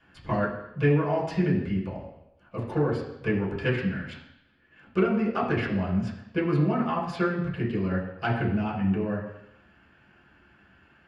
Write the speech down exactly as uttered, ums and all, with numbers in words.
part, they were all timid people. Of course, they were petitioners. But of the uppish ones, there was one officer in particular I could not endure.